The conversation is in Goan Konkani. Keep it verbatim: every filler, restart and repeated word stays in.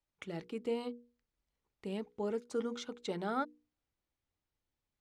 म्हटल्यार कितें? तें परत चलूंक शकचें ना?